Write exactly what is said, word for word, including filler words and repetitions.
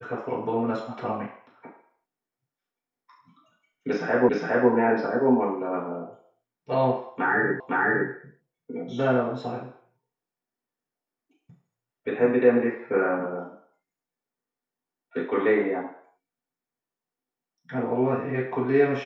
يخافوا ربهم وناس محترمين. بيصاحبهم بيصاحبهم يعني بيصاحبهم ولا اه. معارف معارف؟ لا ماشي. لا بصاحبه. بتحب تعمل ايه في في الكلية يعني؟ يعني والله هي الكلية مش